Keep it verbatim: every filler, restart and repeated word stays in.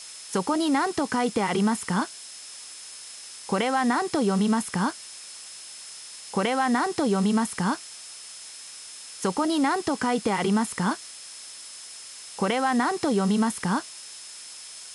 そこに何と書いてありますか？これは何と読みますか？これは何と読みますか？そこに何と書いてありますか？これは何と読みますか？